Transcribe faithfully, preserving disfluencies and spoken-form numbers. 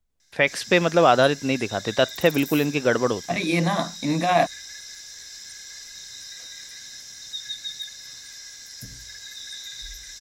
Facts पे मतलब आधारित नहीं दिखाते, तथ्य बिल्कुल इनके गड़बड़ होते अरे हैं। ये ना इनका